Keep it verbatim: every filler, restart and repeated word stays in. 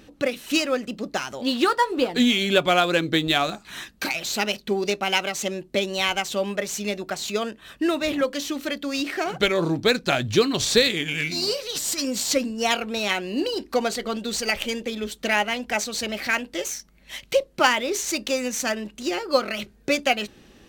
Prefiero el diputado. Y yo también. ¿Y la palabra empeñada? ¿Qué sabes tú de palabras empeñadas, hombre sin educación? ¿No ves lo que sufre tu hija? Pero, Ruperta, yo no sé... ¿Quieres enseñarme a mí cómo se conduce la gente ilustrada en casos semejantes? ¿Te parece que en Santiago respetan